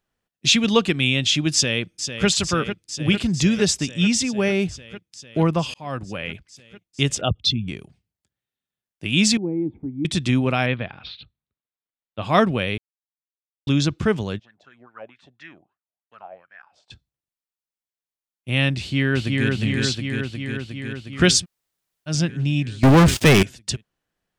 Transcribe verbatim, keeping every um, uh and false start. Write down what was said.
she would look at me and she would say, Christopher, we can do this the easy way or the hard way. It's up to you. The easy way is for you to do what I have asked. The hard way, lose a privilege until you're ready to do what I have asked. And here the good news, Christmas doesn't need your faith to